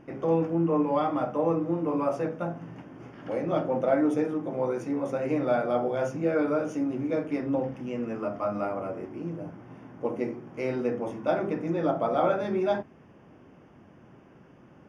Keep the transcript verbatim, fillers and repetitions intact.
que todo el mundo lo ama, todo el mundo lo acepta. Bueno, al contrario, eso, como decimos ahí en la, la abogacía, ¿verdad? Significa que no tiene la palabra de vida. Porque el depositario que tiene la palabra de vida